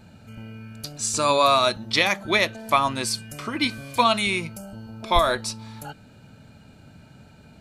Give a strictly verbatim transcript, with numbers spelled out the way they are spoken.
So uh, Jack Witt found this pretty funny part